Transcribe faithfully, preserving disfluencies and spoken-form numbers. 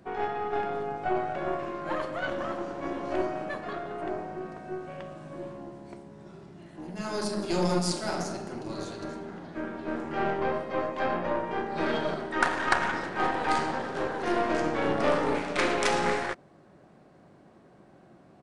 Now is it Johann Strauss that composed it?